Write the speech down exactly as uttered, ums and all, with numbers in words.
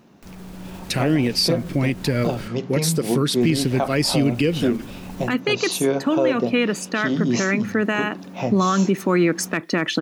Tiring at some point, uh, what's the first piece of advice you would give them? I think it's totally okay to start preparing for that long before you expect to actually